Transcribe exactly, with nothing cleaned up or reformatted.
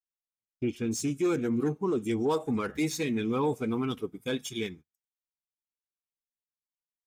Su sencillo "El embrujo" los llevó a convertirse en el nuevo fenómeno tropical chileno.